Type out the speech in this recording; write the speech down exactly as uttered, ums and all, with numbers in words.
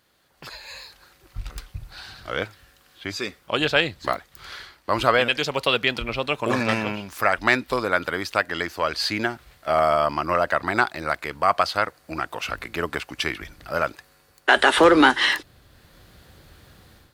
A ver, ¿sí? Sí. ¿Oyes ahí? Vale. Vamos a ver... Ignatius se ha puesto de pie entre nosotros con un los fragmento de la entrevista que le hizo Alsina a Manuela Carmena, en la que va a pasar una cosa que quiero que escuchéis bien. Adelante. Plataforma...